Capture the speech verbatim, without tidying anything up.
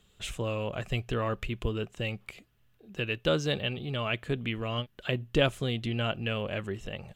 flow. I think there are people that think that it doesn't, and you know, I could be wrong. I definitely do not know everything.